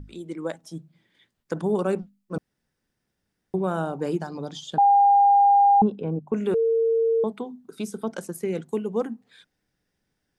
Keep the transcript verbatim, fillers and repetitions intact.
إيه دلوقتي؟ طب هو قريب من هو بعيد عن مدار الشمس يعني كل صفاته في صفات أساسية لكل برج